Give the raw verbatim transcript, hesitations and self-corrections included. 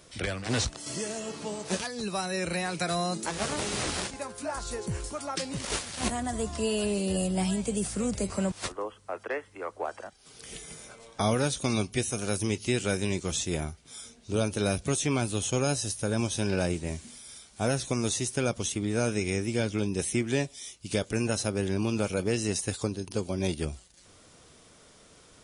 realment és... Alba de Real Tarot. Gana de que la gente disfrute con el dos, el tres y el cuatro. Ahora es cuando empieza a transmitir Radio Nicosia. Durante las próximas dos horas estaremos en el aire. Ahora es cuando existe la posibilidad de que digas lo indecible y que aprendas a ver el mundo al revés y estés contento con ello.